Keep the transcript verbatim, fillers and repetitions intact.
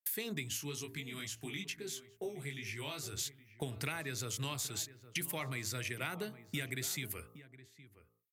defendem suas opiniões políticas ou religiosas, contrárias às nossas, de forma exagerada e agressiva.